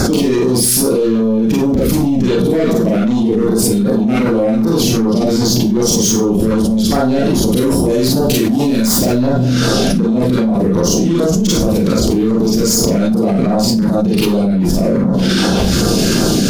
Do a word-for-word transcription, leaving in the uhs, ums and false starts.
que es, eh, tiene un perfil intelectual que para mí yo creo que es el, el más relevante, es uno de los grandes estudiosos sobre el judaísmo en España y sobre todo el judaísmo que viene a España del norte de Marruecos. Y otras muchas facetas, pero yo creo que esta es realmente la, la más importante que he analizado, ¿no?